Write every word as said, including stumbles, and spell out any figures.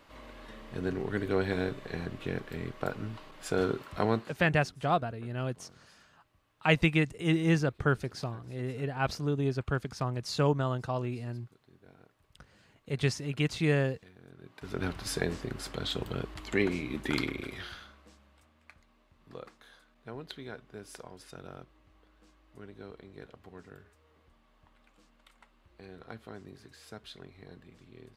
And then we're going to go ahead and get a button. So I want a fantastic job at it. You know, it's, I think it, it is a perfect song. It, it absolutely is a perfect song. It's so melancholy, and it just, it gets you. And it doesn't have to say anything special, but three D look. Now, once we got this all set up, we're going to go and get a border. And I find these exceptionally handy to use.